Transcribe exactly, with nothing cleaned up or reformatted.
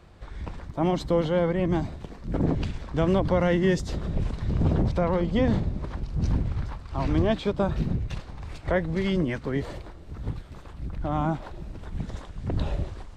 потому что уже время, давно пора есть второй гель, а у меня что-то как бы и нету их. А,